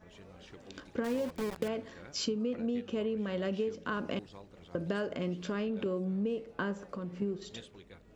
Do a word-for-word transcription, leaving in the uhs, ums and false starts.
Prior to that, she made me carry my luggage up and the belt and trying to make us confused.